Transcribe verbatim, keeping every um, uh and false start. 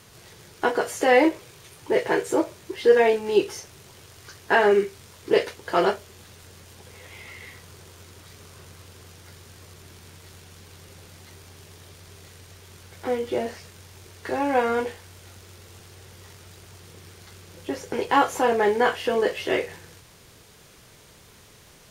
I've got Stone lip pencil, which is a very mute um, lip colour. And just go around just on the outside of my natural lip shape.